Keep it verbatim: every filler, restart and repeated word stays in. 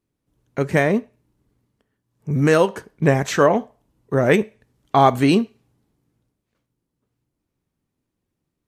Okay? Milk, natural, right? Obvi.